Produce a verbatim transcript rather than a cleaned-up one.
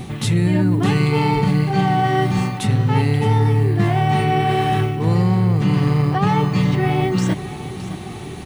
to live, to live.